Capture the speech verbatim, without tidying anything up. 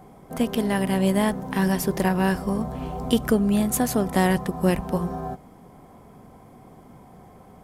De que la gravedad haga su trabajo y comienza a soltar a tu cuerpo.